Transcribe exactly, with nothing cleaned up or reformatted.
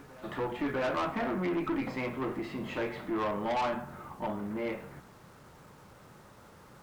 I'll talk to you about. I found a really good example of this in Shakespeare Online on the net.